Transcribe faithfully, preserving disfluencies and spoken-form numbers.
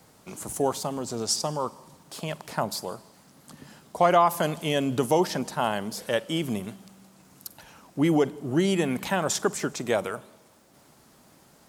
for four summers as a summer camp counselor. Quite often in devotion times at evening, we would read and encounter Scripture together.